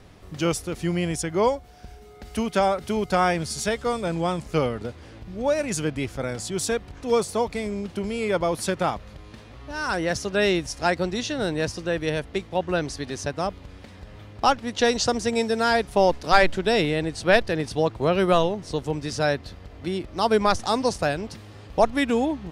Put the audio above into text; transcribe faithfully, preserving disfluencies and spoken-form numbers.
just a few minutes ago. Two, two times second and one third. Where is the difference? Giuseppe was talking to me about setup. Yeah, yesterday it's dry condition and yesterday we have big problems with the setup. But we changed something in the night for dry today and it's wet and it's worked very well. So from this side, we now we must understand what we do